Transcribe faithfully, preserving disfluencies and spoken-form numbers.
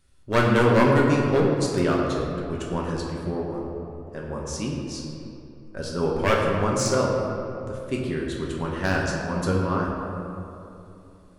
One no longer beholds the object which one has before one, and one sees, as though apart from oneself, the figures which one has in one's own mind.